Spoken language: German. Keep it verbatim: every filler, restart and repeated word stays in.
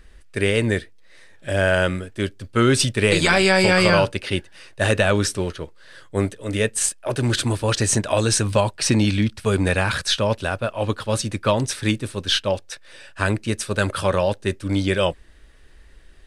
Trainer, ähm, der, der böse Trainer ja, ja, ja, von Karate Kid, ja. der hat auch ein Dojo. Und, und jetzt, oh, du musst dir mal vorstellen, es sind alles erwachsene Leute, die in einem Rechtsstaat leben, aber quasi der ganze Frieden von der Stadt hängt jetzt von diesem Karate-Turnier ab.